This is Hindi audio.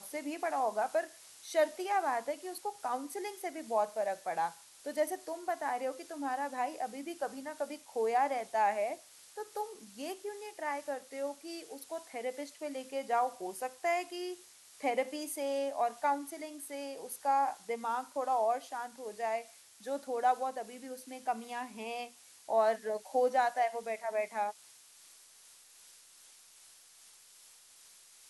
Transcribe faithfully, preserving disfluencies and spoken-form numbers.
से भी पड़ा होगा, पर शर्तिया बात है कि उसको काउंसलिंग से भी बहुत फर्क पड़ा। तो जैसे तुम बता रहे हो कि तुम्हारा भाई अभी भी कभी ना कभी खोया रहता है, तो तुम ये क्यों नहीं ट्राई करते हो कि उसको थेरेपिस्ट पे लेके जाओ? हो सकता है कि थेरेपी से और काउंसलिंग से उसका दिमाग थोड़ा और शांत हो जाए, जो थोड़ा बहुत अभी भी उसमें कमियां हैं और खो जाता है वो बैठा बैठा।